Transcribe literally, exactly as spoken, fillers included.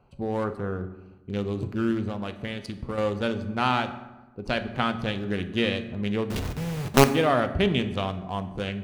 sports or, you know, those gurus on like Fantasy Pros. That is not the type of content you're going to get. I mean, you'll, you'll get our opinions on, on things,